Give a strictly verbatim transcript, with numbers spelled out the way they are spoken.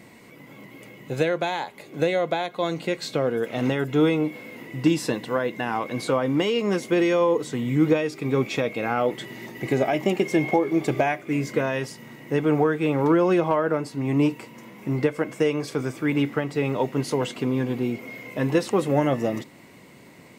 they're back. They are back on Kickstarter, and they're doing decent right now. And so I'm making this video so you guys can go check it out, because I think it's important to back these guys. They've been working really hard on some unique and different things for the three D printing open source community, and this was one of them.